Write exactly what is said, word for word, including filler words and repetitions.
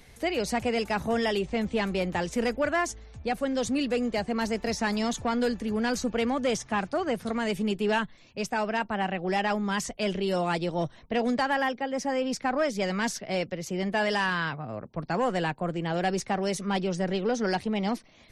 Saque del cajón la licencia ambiental. Si recuerdas, ya fue en dos mil veinte, hace más de tres años, cuando el Tribunal Supremo descartó de forma definitiva esta obra para regular aún más el río Gallego. Preguntada a la alcaldesa de Viscarrués y además eh, presidenta de la, portavoz de la coordinadora Viscarrués Mayos de Riglos, Lola Jiménez,